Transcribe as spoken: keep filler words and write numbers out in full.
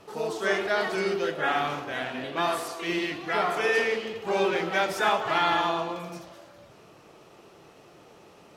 Fall straight down to the ground, and he must be grounding, rolling them southbound.